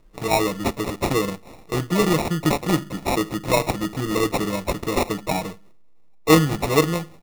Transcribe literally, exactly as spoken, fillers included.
Tra la disposizione e due riassunti scritti se ti piace di più leggere anziché ascoltare. Ogni giorno